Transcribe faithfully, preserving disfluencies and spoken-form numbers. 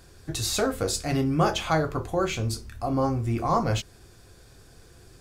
to surface and in much higher proportions among the Amish.